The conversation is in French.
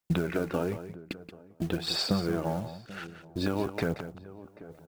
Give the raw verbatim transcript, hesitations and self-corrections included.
de Ladré, de Saint-Véran, zéro quatre.